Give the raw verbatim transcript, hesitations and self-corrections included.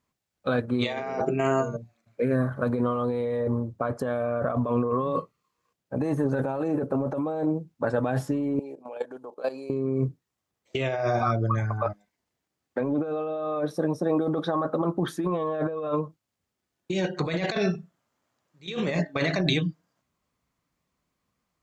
lagi Ya benar. iya lagi nolongin pacar abang dulu. Nanti sesekali ketemu teman, basa-basi, mulai duduk lagi. Ya benar. Dan juga kalau sering-sering duduk sama teman pusing yang ada bang. Iya kebanyakan diem ya, kebanyakan diem.